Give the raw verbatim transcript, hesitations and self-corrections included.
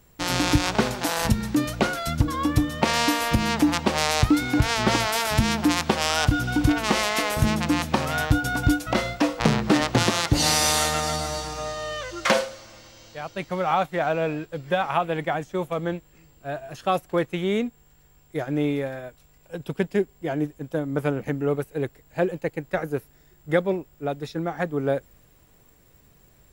يعطيكم العافية على الإبداع هذا اللي قاعد نشوفه من أشخاص كويتيين. يعني أنتوا كنتوا يعني أنت مثلا الحين لو بسألك هل أنت كنت تعزف قبل لا تدش المعهد ولا